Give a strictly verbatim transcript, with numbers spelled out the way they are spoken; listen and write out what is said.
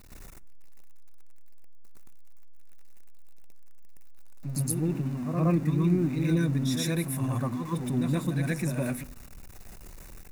مظبوط. والمهارات كمان هنا بنشارك في مهرجانات وبناخد مراكز بأفلام.